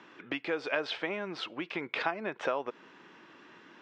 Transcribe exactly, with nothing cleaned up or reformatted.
Because as fans, we can kind of tell that